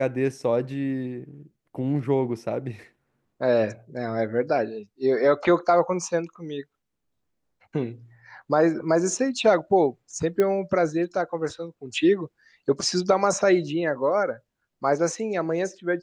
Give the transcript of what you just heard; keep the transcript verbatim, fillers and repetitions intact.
H D só de com um jogo, sabe? É, não, é verdade. Eu- é o que estava acontecendo comigo. Mas, mas isso aí, Thiago, pô, sempre é um prazer estar conversando contigo. Eu preciso dar uma saidinha agora, mas assim, amanhã se tiver